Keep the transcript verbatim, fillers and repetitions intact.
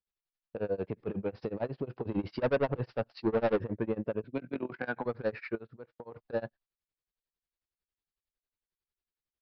eh, che potrebbero essere vari superpoteri, sia per la prestazione, ad esempio diventare super veloce come Flash, super forte.